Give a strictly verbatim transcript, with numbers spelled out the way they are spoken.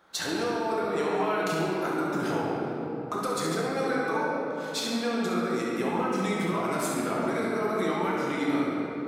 작년에 연말 기분 안 났고요. 그렇다고 재작년에 또 십 년 전에 연말 분위기 별로 안 났습니다. 내가 생각하는 그 연말 분위기는